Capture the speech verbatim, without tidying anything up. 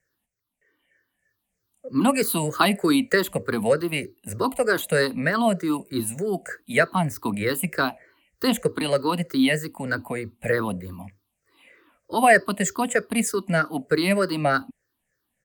Mnogi su haikui teško prevodivi zbog toga što je melodiju i zvuk japanskog jezika teško prilagoditi jeziku na koji prevodimo. Ova je poteškoća prisutna u prijevodima